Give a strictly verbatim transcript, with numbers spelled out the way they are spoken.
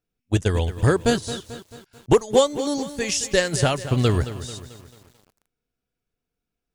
with their own purpose, but one little fish stands out from the rest.